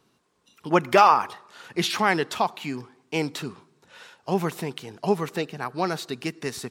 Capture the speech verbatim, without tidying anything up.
what God is trying to talk you into. Overthinking, overthinking. I want us to get this. If